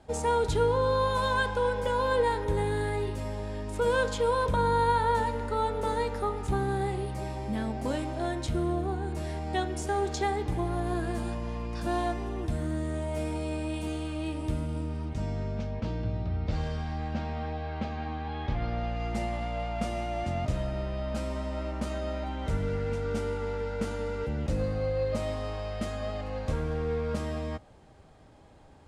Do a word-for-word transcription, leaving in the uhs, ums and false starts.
Sao Chúa tôn đó lặng lại, phước Chúa ban con mãi không phai, nào quên ơn Chúa đắm sâu trải qua tháng ngày.